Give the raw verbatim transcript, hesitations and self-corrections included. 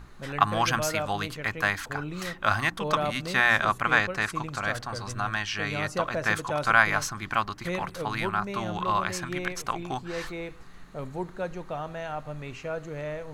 a môžem si voliť é té efka. Hneď tuto vidíte prvé é té efko, ktoré je v tom zozname, že je to é té efko, ktoré ja som vybral do tých portfólií na tú es end pí päťsto.